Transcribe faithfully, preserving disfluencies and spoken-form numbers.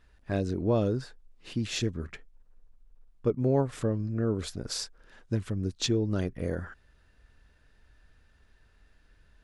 As it was, he shivered, but more from nervousness than from the chill night air.